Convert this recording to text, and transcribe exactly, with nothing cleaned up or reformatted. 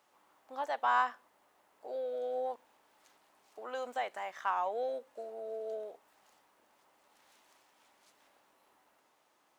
มึงเข้าใจปะกูกูลืมใส่ใจเขากู